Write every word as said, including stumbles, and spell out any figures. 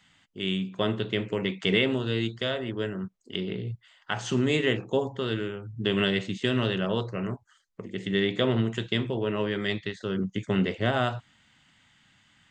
y cuánto tiempo le queremos dedicar y bueno, eh, asumir el costo del- de una decisión o de la otra, ¿no? Porque si le dedicamos mucho tiempo, bueno, obviamente eso implica un desgaste